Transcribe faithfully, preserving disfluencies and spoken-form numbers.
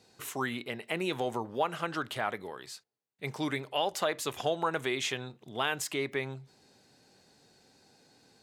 free in any of over one hundred categories, including all types of home renovation, landscaping,